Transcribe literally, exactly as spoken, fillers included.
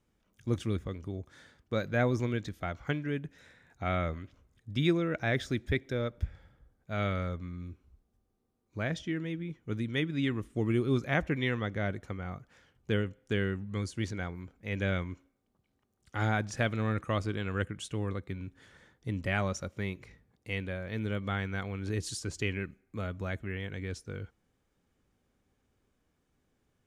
It looks really fucking cool. But that was limited to five hundred. Um, dealer, I actually picked up um, last year maybe, or the maybe the year before, but it, it was after Near My God had come out, their their most recent album, and um, I just happened to run across it in a record store like in in Dallas, I think, and uh, ended up buying that one. It's just a standard uh, black variant, I guess. The